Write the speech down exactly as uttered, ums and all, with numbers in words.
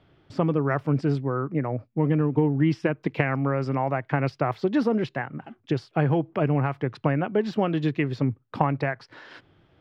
Some of the references were, you know, we're going to go reset the cameras and all that kind of stuff. So just understand that. Just, I hope I don't have to explain that, but I just wanted to just give you some context.